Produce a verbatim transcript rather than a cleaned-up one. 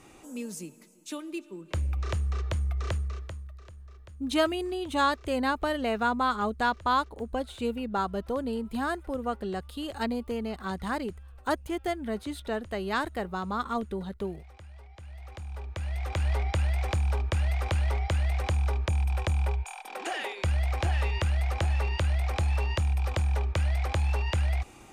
Music ચોંડીપુર. જમીનની જાત, તેના પર લેવામાં આવતા પાક ઉપજ જેવી બાબતોને ધ્યાનપૂર્વક લખી અને તેને આધારિત અદ્યતન રજિસ્ટર તૈયાર કરવામાં આવતું હતું.